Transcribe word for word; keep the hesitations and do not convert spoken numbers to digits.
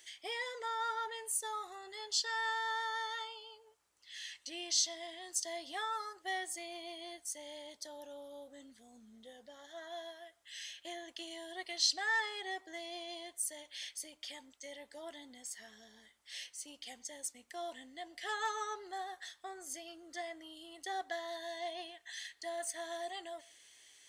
immer im Sonnenschein. Die schönste Jungfer sitzt dort oben wunderbar. Illgier geschmeide Blitze, sie kämmt ihr goldenes Haar. Sie kämmt es mit goldenem Kammer und singt ein Lied dabei. Das Haar noch